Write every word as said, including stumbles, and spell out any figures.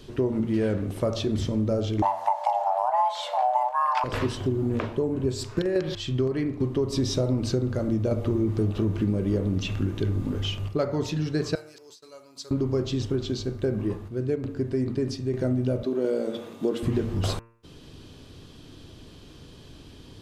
octombrie facem sondajele. La sfârșitul lunii octombrie sper și dorim cu toții să anunțăm candidatul pentru primăria municipiului Târgu Mureș. La Consiliul Județean o să-l anunțăm după cincisprezece septembrie. Vedem câte intenții de candidatură vor fi depuse.